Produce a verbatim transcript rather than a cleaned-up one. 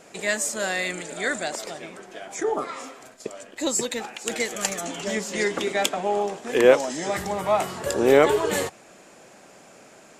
I guess I'm your best buddy. Sure. Because look at look at my um, you, you you got the whole thing yep. going. You're like one of us. Yep.